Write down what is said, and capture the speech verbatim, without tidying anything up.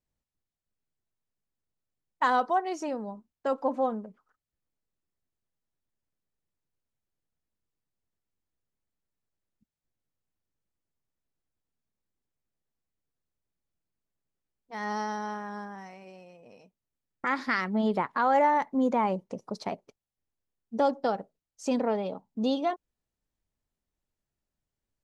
Estaba buenísimo. Tocó fondo. Ay. Ajá, mira, ahora mira este, escucha este. Doctor, sin rodeo, diga